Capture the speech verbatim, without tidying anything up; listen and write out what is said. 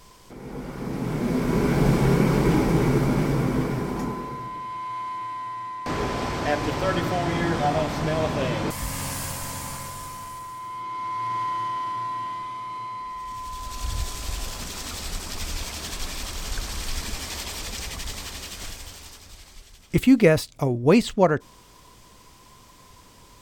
After thirty-four years, I don't smell a thing. If you guessed a wastewater